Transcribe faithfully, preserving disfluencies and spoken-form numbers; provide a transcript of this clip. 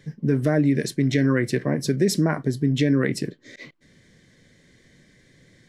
the value that's been generated, right? So this map has been generated.